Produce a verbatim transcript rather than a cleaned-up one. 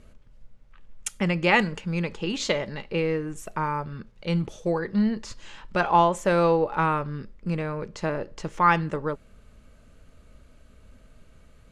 And again, communication is um, important, but also, um, you know, to, to find the